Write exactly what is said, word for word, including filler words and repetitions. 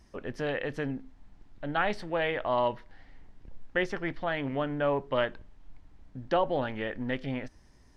It's a it's an, a nice way of basically playing one note but doubling it and making it